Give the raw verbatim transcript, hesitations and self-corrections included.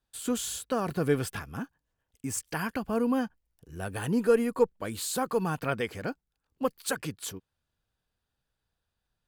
सुस्त अर्थव्यवस्थामा स्टार्टअपहरूमा लगानी गरिएको पैसाको मात्रा देखेर म चकित छु।